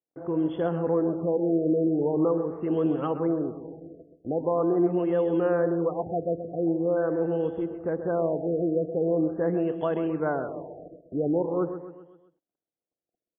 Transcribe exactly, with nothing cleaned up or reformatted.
لكم شهر كريم وموسم عظيم مضى منه يومان وأخذت أيامه في التتابع وسينتهي قريبا. يمر